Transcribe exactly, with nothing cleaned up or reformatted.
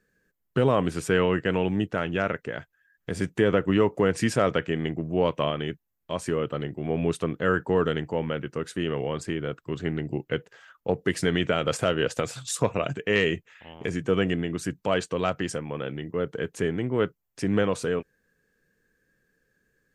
pelaamisessa ei ole oikein ollut mitään järkeä. Ja sitten tietää, kun joukkueen sisältäkin niin kuin vuotaa niitä asioita, niin kuin mä muistan Eric Gordonin kommentit oliko viime vuonna siitä, että, kun siinä, niin kuin, että oppiko ne mitään tästä häviöstä suoraan, että ei. Mm. Ja sitten jotenkin niin kuin, sit paistoi läpi semmoinen, niin kuin, että, että, siinä, niin kuin, että siinä menossa ei ole